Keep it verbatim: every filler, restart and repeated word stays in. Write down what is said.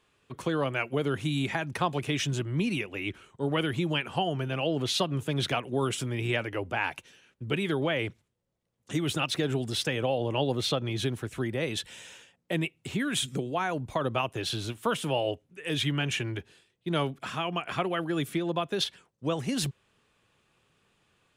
clear on that, whether he had complications immediately or whether he went home and then all of a sudden things got worse and then he had to go back. But either way, he was not scheduled to stay at all, and all of a sudden he's in for three days. And here's the wild part about this is, that first of all, as you mentioned, you know, how, how do I really feel about this? Well, his